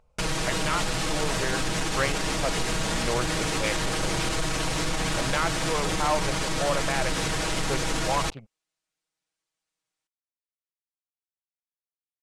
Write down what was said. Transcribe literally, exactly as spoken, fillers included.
I'm not sure where France touches North Atlantic. I'm not sure how this automatically could want to